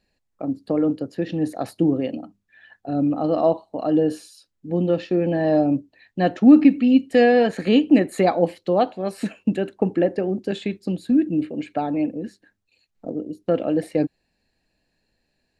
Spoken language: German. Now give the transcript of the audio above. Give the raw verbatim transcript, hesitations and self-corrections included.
ganz toll. Und dazwischen ist Asturien. Ähm, also auch alles wunderschöne Naturgebiete. Es regnet sehr oft dort, was der komplette Unterschied zum Süden von Spanien ist. Also ist dort alles sehr